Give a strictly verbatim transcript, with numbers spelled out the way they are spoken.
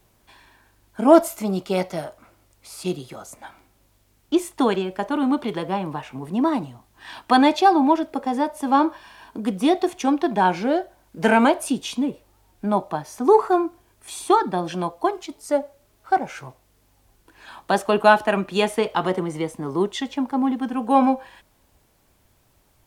Родственники – это серьезно. История, которую мы предлагаем вашему вниманию, поначалу может показаться вам где-то в чем-то даже драматичной, но, по слухам, все должно кончиться хорошо. Поскольку авторам пьесы об этом известно лучше, чем кому-либо другому,